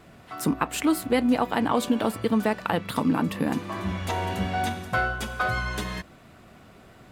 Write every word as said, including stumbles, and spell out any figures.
Zum Abschluss werden wir auch einen Ausschnitt aus ihrem Werk Albtraumland hören.